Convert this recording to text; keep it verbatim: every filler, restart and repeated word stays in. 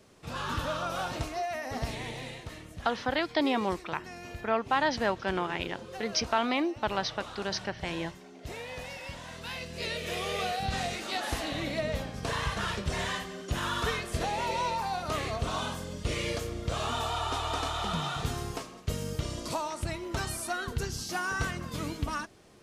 El ferrer ho tenia molt clar, però el pare es veu que no gaire, principalment per les factures que feia.